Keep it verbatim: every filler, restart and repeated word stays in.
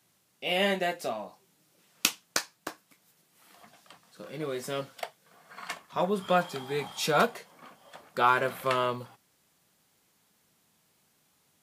And that's all. So anyways, um, how was Boston Big Chuck? Got it from